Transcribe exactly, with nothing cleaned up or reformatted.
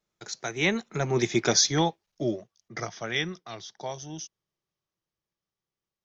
Expedient la modificació u, referent als cossos